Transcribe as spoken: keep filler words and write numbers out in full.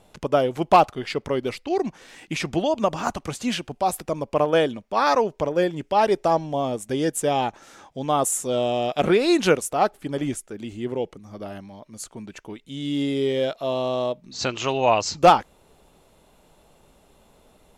попадає в випадку, якщо пройде штурм, і що було б набагато простіше попасти там на паралельну пару. В паралельній парі там, здається, у нас Рейнджерс, так, фіналіст Ліги Європи, нагадаємо, на секундочку, і... Сен-Желуаз. Так.